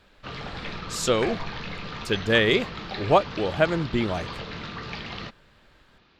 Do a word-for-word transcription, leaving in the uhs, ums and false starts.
So, today, what will heaven be like?